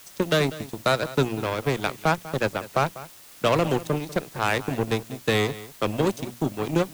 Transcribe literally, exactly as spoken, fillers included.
Trước đây thì chúng ta đã từng nói về lạm phát hay là giảm phát. Đó là một trong những trạng thái của một nền kinh tế và mỗi chính phủ mỗi nước